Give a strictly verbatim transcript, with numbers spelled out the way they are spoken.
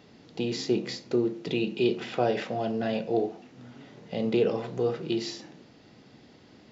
T six two three eight five one nine O and date of birth is